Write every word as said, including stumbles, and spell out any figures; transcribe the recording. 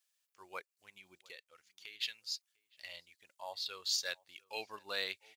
for what when you would get notifications. And you can also set the overlay